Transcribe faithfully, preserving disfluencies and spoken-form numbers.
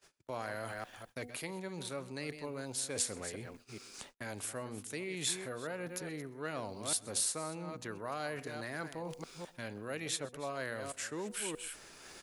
by the kingdoms of Naples and Sicily, and from these hereditary realms the son derived an ample and ready supply of troops,